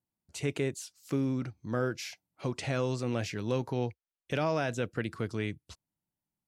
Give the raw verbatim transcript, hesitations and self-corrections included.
tickets, food, merch, hotels, unless you're local. It all adds up pretty quickly.